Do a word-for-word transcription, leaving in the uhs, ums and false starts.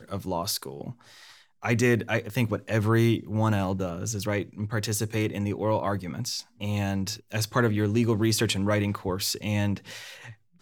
of law school, I did, I think what every one L does is, right, participate in the oral arguments and as part of your legal research and writing course. And